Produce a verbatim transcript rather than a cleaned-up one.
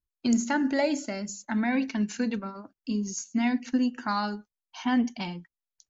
In some places, American football is snarkily called "hand egg".